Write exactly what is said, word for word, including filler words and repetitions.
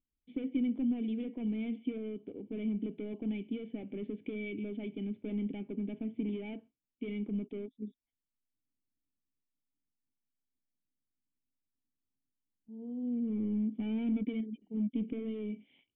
Ustedes tienen como libre comercio, to- por ejemplo, todo con Haití, o sea, por eso es que los haitianos pueden entrar con tanta facilidad, tienen como todos sus... Oh, ah, no tienen ningún tipo de